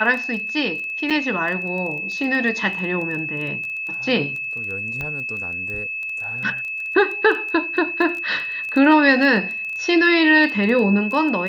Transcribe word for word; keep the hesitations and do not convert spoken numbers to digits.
잘할 수 있지? 티내지 말고 신우를 잘 데려오면 돼. 맞지? 아, 또 연기하면 또 난데. 아. 그러면은 신우이를 데려오는 건 너의